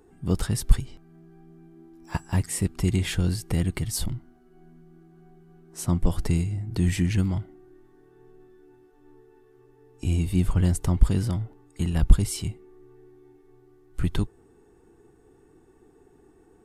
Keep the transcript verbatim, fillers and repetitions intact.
votre esprit à accepter les choses telles qu'elles sont, sans porter de jugement, et vivre l'instant présent et l'apprécier plutôt